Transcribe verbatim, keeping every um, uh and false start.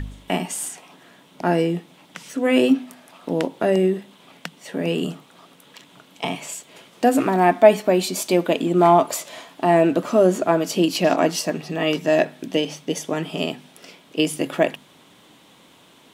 S O three or O three S. Doesn't matter, both ways you still get you the marks. Um, because I'm a teacher, I just happen to know that this, this one here is the correct